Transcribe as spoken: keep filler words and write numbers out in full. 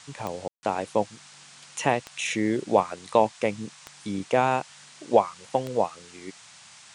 球好大風，赤柱環角徑而家橫風橫雨